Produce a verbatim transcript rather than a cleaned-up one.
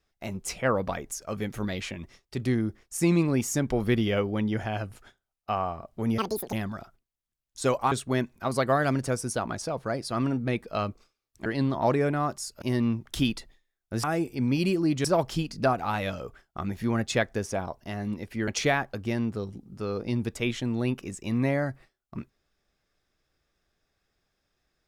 and terabytes of information to do seemingly simple video when you have uh when you have a decent camera. So I just went, I was like, all right, I'm going to test this out myself, right? So I'm going to make a, or in the Audionauts in Keat. I immediately just, this is all keat dot i o um, if you want to check this out. And if you're in chat, again, the, the invitation link is in there.